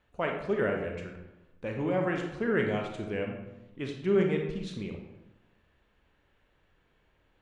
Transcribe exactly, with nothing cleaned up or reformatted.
Quite clear, I ventured, that whoever is clearing us to them is doing it piecemeal.